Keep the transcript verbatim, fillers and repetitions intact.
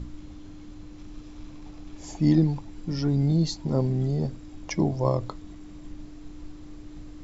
фильм женись на мне чувак